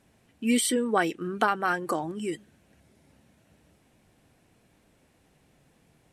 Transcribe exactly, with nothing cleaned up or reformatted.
預算為五百萬港元